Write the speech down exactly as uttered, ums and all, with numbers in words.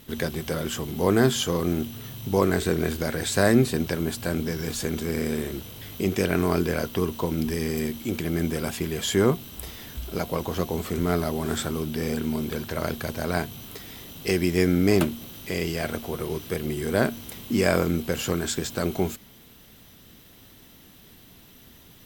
mercat literal són bones, són bones en els darrers anys, en termes tant de descens de, interanual de l'atur com d'increment de l'afiliació, la qual cosa confirma la bona salut del món del treball català. Evidentment, eh, hi ha recorregut per millorar, hi ha persones que estan confinades